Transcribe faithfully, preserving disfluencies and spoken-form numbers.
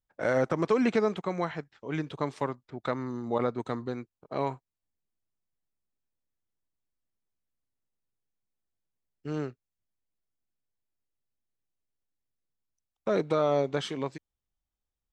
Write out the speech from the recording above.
آه طب ما تقول لي كده، انتوا كام واحد؟ قول لي انتوا كام فرد وكم ولد وكم بنت. اه. امم. طيب، ده ده شيء لطيف.